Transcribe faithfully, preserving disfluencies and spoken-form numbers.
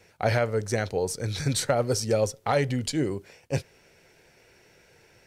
I have examples. And then Travis yells, I do too. And